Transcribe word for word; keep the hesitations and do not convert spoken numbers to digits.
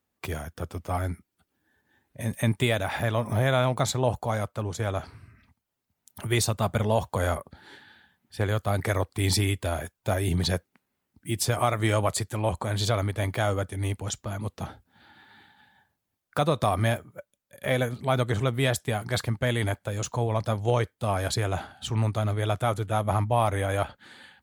kaikkia, että tota, en, en, en tiedä. Heillä on, heillä on myös se lohkoajattelu siellä viisisataa per lohko ja siellä jotain kerrottiin siitä, että ihmiset itse arvioivat sitten lohkojen sisällä, miten käyvät ja niin poispäin, mutta katsotaan. Me eilen laitoinkin sulle viestiä kesken pelin, että jos Kouvola tämän voittaa ja siellä sunnuntaina vielä täytetään vähän baaria ja